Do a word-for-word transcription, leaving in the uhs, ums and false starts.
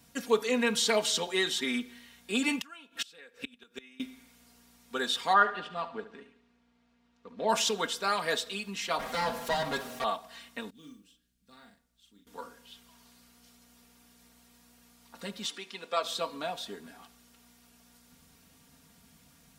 within himself, so is he. Eat and drink, saith he to thee, but his heart is not with thee. The morsel which thou hast eaten shalt thou vomit up, and lose thy sweet words. I think he's speaking about something else here now.